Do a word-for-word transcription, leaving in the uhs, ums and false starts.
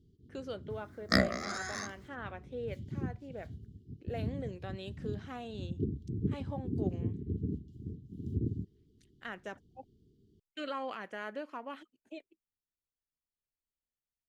คือส่วนตัวเคยไปมาประมาณ ห้า ประเทศ ถ้าที่แบบ rank หนึ่ง ตอนนี้คือให้ ให้ฮ่องกง อาจจะ เพราะ คือเราอาจจะด้วยความว่า ห้า ประเทศ